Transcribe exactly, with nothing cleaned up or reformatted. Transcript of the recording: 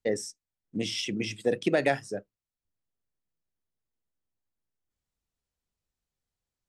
اساس، مش مش بتركيبه جاهزه.